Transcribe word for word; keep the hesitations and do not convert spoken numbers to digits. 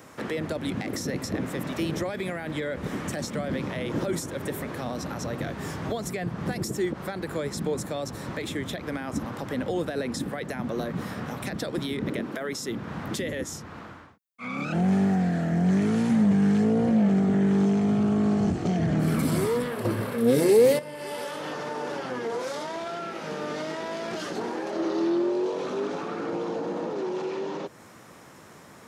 The B M W X six M fifty D, driving around Europe, test driving a host of different cars as I go. Once again, thanks to Van der Kooi Sports Cars. Make sure you check them out, and I'll pop in all of their links right down below. I'll catch up with you again very soon. Cheers.